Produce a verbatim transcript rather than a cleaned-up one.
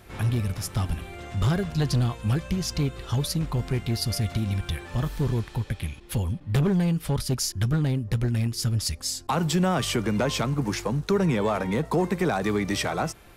അംഗീകൃത സ്ഥാപനം Bharat Lajna multi state housing cooperative society limited, Parappur road, Kottakkal. Phone double nine four six double nine double nine seven six. Arjuna, ashwagandha, ശംഖുപുഷ്പം തുടങ്ങിയവ അടങ്ങിയ കോട്ടക്കൽ ആര്യവൈദ്യശാല